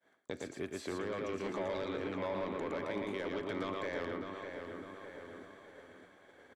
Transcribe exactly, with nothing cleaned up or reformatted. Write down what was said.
It's, it's, it's a real judgment call in the moment, but I think, yeah, with the knockdown,